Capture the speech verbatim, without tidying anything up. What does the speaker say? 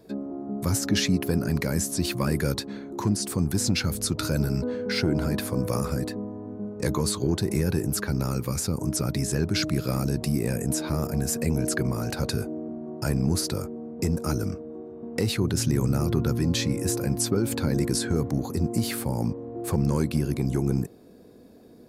Was geschieht, wenn ein Geist sich weigert, Kunst von Wissenschaft zu trennen, Schönheit von Wahrheit? Er goss rote Erde ins Kanalwasser und sah dieselbe Spirale, die er ins Haar eines Engels gemalt hatte. Ein Muster in allem. Echo des Leonardo da Vinci ist ein zwölfteiliges Hörbuch in Ich-Form vom neugierigen Jungen